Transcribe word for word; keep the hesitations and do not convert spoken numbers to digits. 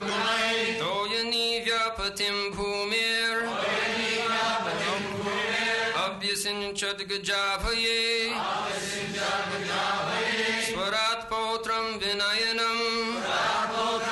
Gajavaye Swarat Potram Vinayanam